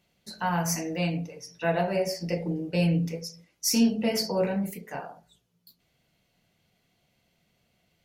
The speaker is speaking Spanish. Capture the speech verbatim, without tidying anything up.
ascendentes, rara vez decumbentes, simples o ramificados.